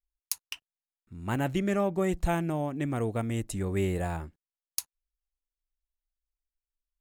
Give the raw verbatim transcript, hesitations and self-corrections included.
Manathi mĩrongo ĩtano nĩ marũgamĩtio wĩra.